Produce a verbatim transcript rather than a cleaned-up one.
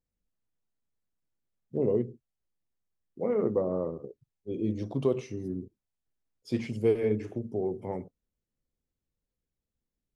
Ouais, bah oui. Ouais, ouais, bah. Et, et du coup, toi, tu. Si tu devais, du coup, pour. Enfin,